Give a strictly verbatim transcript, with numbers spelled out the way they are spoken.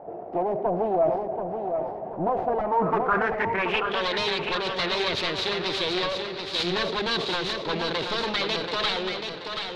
que en estos días, en estos días, no solamente con este proyecto de ley y con esta ley de sanción que se dio, sino con otros como reforma electoral,